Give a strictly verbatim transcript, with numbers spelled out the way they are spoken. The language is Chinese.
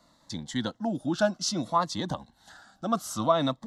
景区的麓湖山杏花节等。那么此外呢，